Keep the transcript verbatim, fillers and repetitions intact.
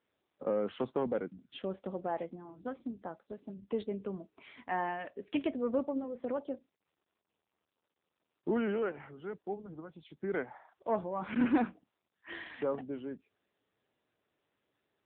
шостого березня. шостого березня. Зовсім так, зовсім тиждень тому. Скільки тобі виповнилося років? Ой-ой, вже повних двадцять чотири. Ого. Час біжить.